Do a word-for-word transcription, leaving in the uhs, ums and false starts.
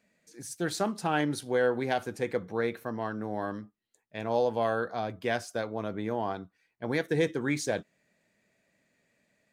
It's, there's some times where we have to take a break from our norm and all of our uh, guests that want to be on, and we have to hit the reset